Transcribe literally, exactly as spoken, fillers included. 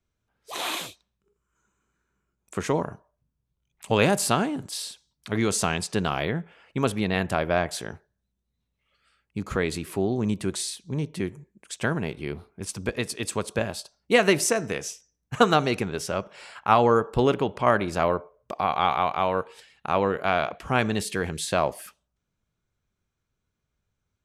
For sure. Well, they had science. Are you a science denier? You must be an anti-vaxxer. You crazy fool. We need to ex- we need to exterminate you. It's the it's it's what's best. Yeah, they've said this. I'm not making this up. Our political parties, our our our, our uh, prime minister himself.